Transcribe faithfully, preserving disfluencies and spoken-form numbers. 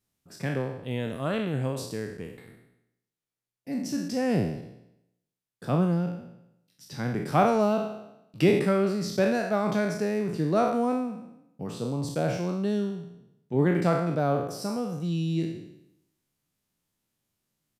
Kendall, and I'm your host, Derek Baker. And today, coming up, it's time to cuddle up, get cozy, spend that Valentine's Day with your loved one or someone special and new. But we're going to be talking about some of the